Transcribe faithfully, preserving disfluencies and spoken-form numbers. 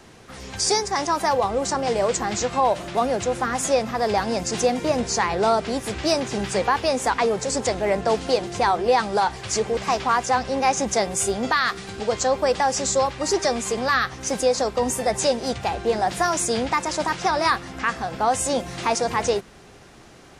宣传照在网络上面流传之后，网友就发现她的两眼之间变窄了，鼻子变挺，嘴巴变小，哎呦，就是整个人都变漂亮了，直呼太夸张，应该是整形吧。不过周慧倒是说不是整形啦，是接受公司的建议改变了造型。大家说她漂亮，她很高兴，还说她这。